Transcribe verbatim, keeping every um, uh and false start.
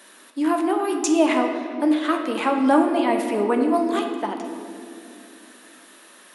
You have no idea how unhappy, how lonely I feel when you are like that.